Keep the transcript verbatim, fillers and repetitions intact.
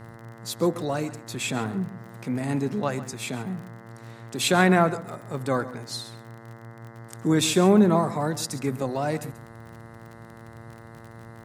spoke light to shine, commanded light to shine, to shine out of darkness, who has shown in our hearts to give the light of